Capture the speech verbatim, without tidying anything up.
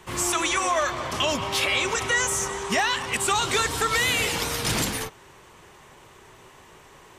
So you're okay with this? Yeah, it's all good for me!